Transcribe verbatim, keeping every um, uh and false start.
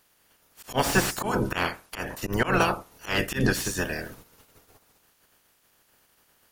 Francesco da Catignola a été de ses élèves.